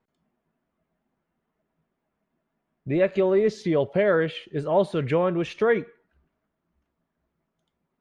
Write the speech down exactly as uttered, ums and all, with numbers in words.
The ecclesial parish is also joined with Strate.